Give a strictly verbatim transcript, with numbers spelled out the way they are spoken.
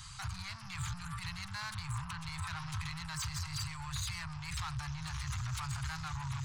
eny ny vonon'ny pirenena ny vonon'ny fiarahamon'ny pirenena C C C O C amin'ny fandaniana tetika fanjakana roa